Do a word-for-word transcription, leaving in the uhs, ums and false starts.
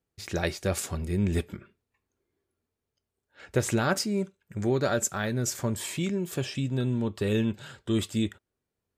leichter von den Lippen. Das Lati wurde als eines von vielen verschiedenen Modellen durch die